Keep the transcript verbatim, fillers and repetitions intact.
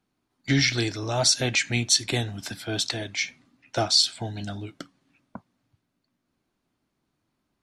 Usually the last edge meets again with the first edge, thus forming a loop.